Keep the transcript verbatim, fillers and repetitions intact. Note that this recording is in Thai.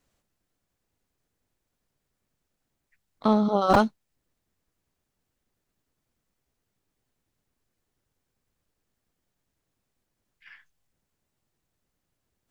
อ๋อฮะ